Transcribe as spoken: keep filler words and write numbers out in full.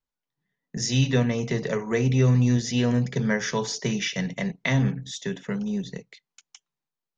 Z donated a Radio New Zealand commercial station and M stood for music.